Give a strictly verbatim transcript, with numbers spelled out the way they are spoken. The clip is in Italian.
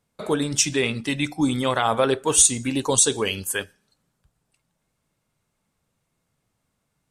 quell'incidente di cui ignorava le possibili conseguenze.